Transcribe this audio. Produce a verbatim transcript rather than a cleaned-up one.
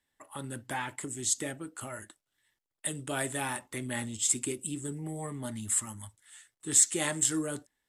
on the back of his debit card. And by that, they managed to get even more money from him. The scams are out